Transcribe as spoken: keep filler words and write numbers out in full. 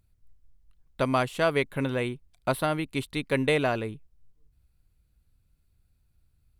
ਤਮਾਸ਼ਾ ਵੇਖਣ ਲਈ ਅਸਾਂ ਵੀ ਕਿਸ਼ਤੀ ਕੰਢੇ ਲਾ ਲਈ.